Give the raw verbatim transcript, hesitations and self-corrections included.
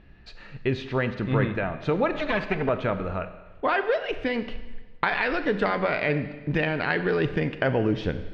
is strange to break mm. down. So what did you guys think about Jabba the Hutt? Well, I really think, I, I look at Jabba and Dan, I really think evolution.